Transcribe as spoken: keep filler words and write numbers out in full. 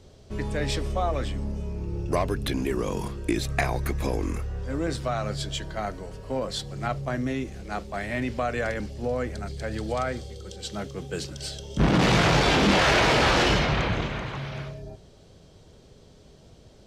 Reputation follows you. Robert De Niro is Al Capone. There is violence in Chicago, of course, but not by me and not by anybody I employ, and I'll tell you why, because it's not good business.